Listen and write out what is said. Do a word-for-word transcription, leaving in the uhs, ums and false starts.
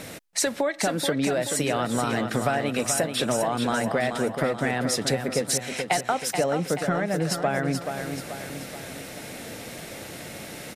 Support comes from U S C Online, providing exceptional online graduate programs, certificates, and upskilling for current and aspiring